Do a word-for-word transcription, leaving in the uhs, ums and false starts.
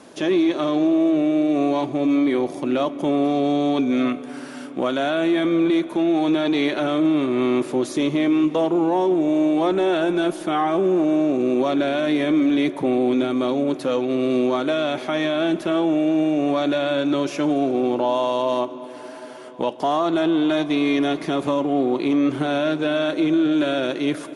شيئا وهم يخلقون ولا يملكون لأنفسهم ضرا ولا نفعا ولا يملكون موتا ولا حياة ولا نشورا وقال الذين كفروا إن هذا إلا إفك